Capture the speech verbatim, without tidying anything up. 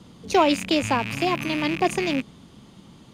choice के हिसाब से अपने मनपसंद